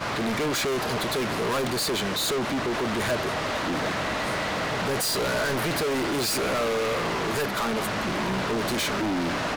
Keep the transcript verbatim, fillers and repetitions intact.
to negotiate and to take the right decisions so people could be happy. That's uh, and Vitali is uh, that kind of politician.